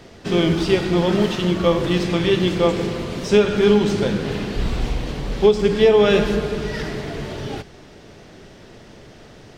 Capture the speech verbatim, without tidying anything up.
Всех новомучеников и исповедников Церкви Русской. После первой